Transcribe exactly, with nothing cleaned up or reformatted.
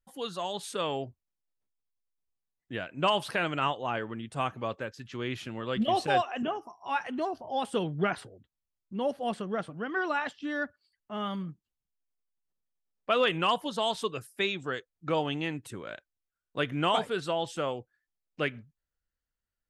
was also, yeah, Nolf's kind of an outlier when you talk about that situation where, like Nolf, you said, Nolf, Nolf also wrestled. Nolf also wrestled. Remember last year? Um, By the way, Nolf was also the favorite going into it. Like Nolf right. is also like